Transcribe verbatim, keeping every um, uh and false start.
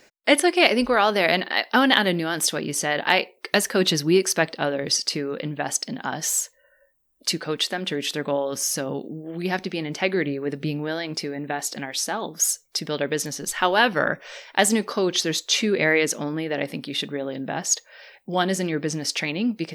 It's okay. I think we're all there. And I, I want to add a nuance to what you said. I, as coaches, we expect others to invest in us, to coach them to reach their goals. So we have to be in integrity with being willing to invest in ourselves to build our businesses. However, as a new coach, there's two areas only that I think you should really invest. One is in your business training, because